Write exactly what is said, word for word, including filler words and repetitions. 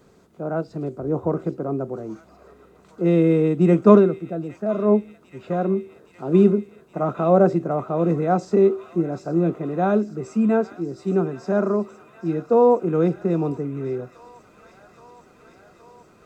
que ahora se me perdió Jorge, pero anda por ahí. Eh, director del Hospital del Cerro, de Yerm, Aviv, trabajadoras y trabajadores de A C E y de la salud en general, vecinas y vecinos del Cerro y de todo el oeste de Montevideo.